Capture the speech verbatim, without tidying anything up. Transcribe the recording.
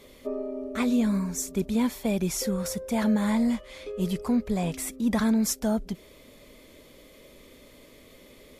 Alliance des bienfaits des sources thermales et du complexe Hydra Non-Stop de...